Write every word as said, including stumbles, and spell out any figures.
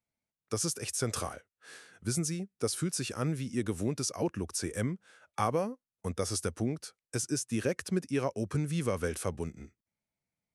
Das ist echt zentral. Wissen Sie, das fühlt sich an wie Ihr gewohntes Outlook-C M, aber, und das ist der Punkt, es ist direkt mit Ihrer OpenViva-Welt verbunden.